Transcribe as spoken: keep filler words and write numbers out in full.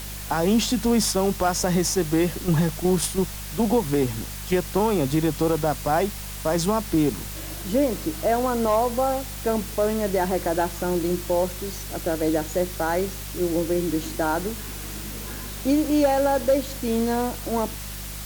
a instituição passa a receber um recurso do governo. Tia Tonha, diretora da P A I, faz um apelo. Gente, é uma nova campanha de arrecadação de impostos através da Cefaz e o governo do estado, e, e ela destina uma